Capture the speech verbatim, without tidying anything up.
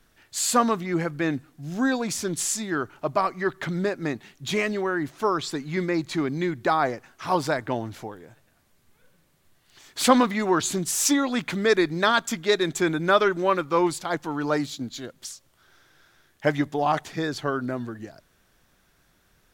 Some of you have been really sincere about your commitment January first that you made to a new diet. How's that going for you? Some of you were sincerely committed not to get into another one of those type of relationships. Have you blocked his, her number yet?